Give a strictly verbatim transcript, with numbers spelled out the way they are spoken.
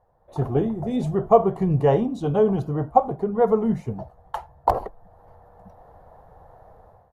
These Republican gains are known as the Republican Revolution.